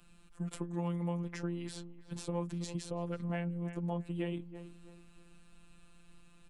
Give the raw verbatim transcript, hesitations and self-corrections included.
Fruits were growing among the trees, and some of these he saw that the man who the monkey ate.